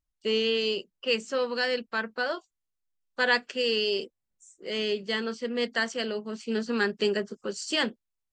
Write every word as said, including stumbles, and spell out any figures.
de que sobra del párpado para que eh, ya no se meta hacia el ojo, sino se mantenga en su posición.